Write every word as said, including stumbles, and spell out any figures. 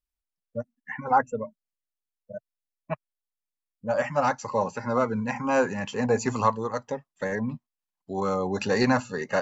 لا احنا العكس بقى. لا احنا العكس خالص، احنا بقى بان احنا يعني تلاقينا دايسين في الهاردوير اكتر، فاهمني؟ و... وتلاقينا في ك...